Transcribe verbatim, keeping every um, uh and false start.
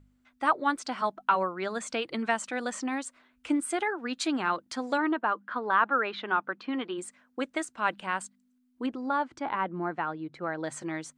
that wants to help our real estate investor listeners, consider reaching out to learn about collaboration opportunities with this podcast. We'd love to add more value to our listeners.